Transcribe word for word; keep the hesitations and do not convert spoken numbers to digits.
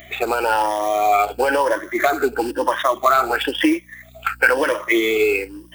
semana, bueno, gratificante, un poquito pasado por agua, eso sí, pero bueno, eh,